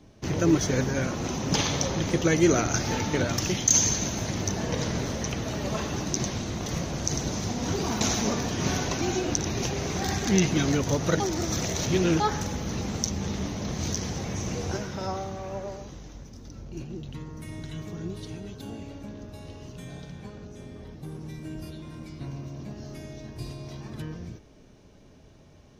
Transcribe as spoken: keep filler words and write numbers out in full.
Kita masih ada dikit lagi lah kira-kira. Oke. Ih, ngambil koper gini. Driver ini cewek coy.